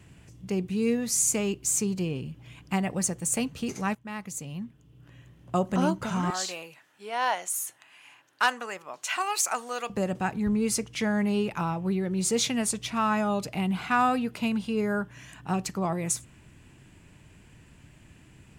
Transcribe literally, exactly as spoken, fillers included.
debut C D, and it was at the Saint Pete Life magazine opening oh, party. Yes. Unbelievable. Tell us a little bit about your music journey. Uh, were you a musician as a child, and how you came here uh, to Glorious?